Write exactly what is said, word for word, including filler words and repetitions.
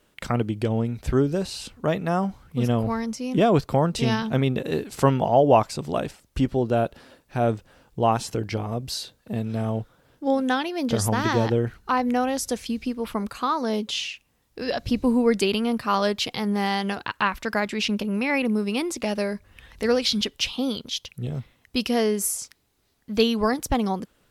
kind of be going through this right now, you with know, quarantine. Yeah, with quarantine. Yeah. I mean, from all walks of life, people that have lost their jobs and now well, not even just home that. Together. I've noticed a few people from college, people who were dating in college, and then after graduation, getting married and moving in together, their relationship changed. Yeah, because they weren't spending all the